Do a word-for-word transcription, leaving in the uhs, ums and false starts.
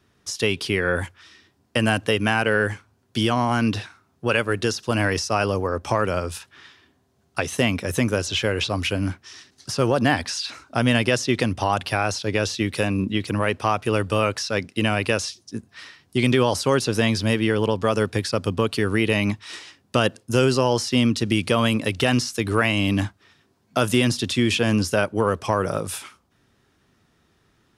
stake here, in that they matter beyond whatever disciplinary silo we're a part of. I think. I think that's a shared assumption. So what next? I mean, I guess you can podcast. I guess you can you can write popular books. I, you know, I guess you can do all sorts of things. Maybe your little brother picks up a book you're reading, but those all seem to be going against the grain of the institutions that we're a part of.